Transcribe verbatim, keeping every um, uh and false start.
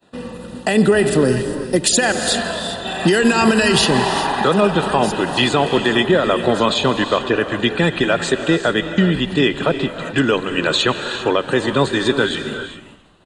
and gratefully accept your nomination. Donald Trump, disant aux délégués à la convention du Parti républicain qu'il acceptait avec humilité et gratitude leur nomination pour la présidence des États-Unis.